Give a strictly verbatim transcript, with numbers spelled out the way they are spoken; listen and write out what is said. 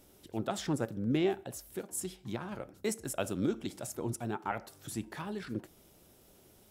Und das schon seit mehr als vierzig Jahren. Ist es also möglich, dass wir uns einer Art physikalischen